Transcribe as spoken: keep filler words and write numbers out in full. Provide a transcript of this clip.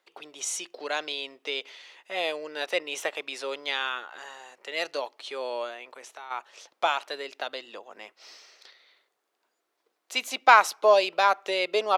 quindi sicuramente è un tennista che bisogna eh, tenere d'occhio in questa parte del tabellone. Tsitsipas poi batte Benoit